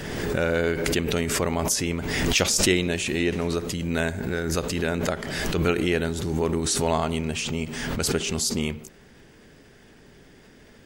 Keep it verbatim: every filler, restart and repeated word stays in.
k těmto informacím častěji než jednou za, týdne, za týden, tak to byl i jeden z důvodů svolání dnešní bezpečnostní